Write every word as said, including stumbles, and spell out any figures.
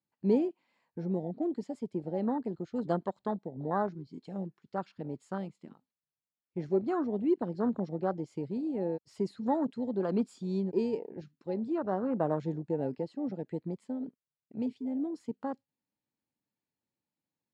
Mais je me rends compte que ça, c'était vraiment quelque chose d'important pour moi. Je me disais: «Tiens, plus tard, je serai médecin» et cetera. Et je vois bien aujourd'hui, par exemple, quand je regarde des séries, heu, c'est souvent autour de la médecine et je pourrais me dire: «Bah, oui, bah, alors j'ai loupé ma vocation, j'aurais pu être médecin». Mais finalement, c'est pas